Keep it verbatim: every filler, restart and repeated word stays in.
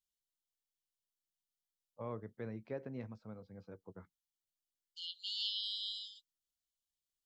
Oh, qué pena. ¿Y qué edad tenías más o menos en esa época?